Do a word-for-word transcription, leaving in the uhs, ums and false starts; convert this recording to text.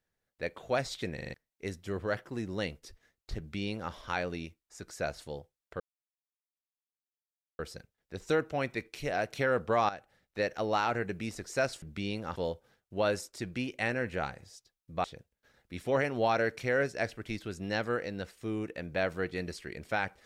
that questioning is directly linked to being a highly successful person. The third point that Kara brought that allowed her to be successful being awful was to be energized by it. Before Hitting Water, Kara's expertise was never in the food and beverage industry. In fact,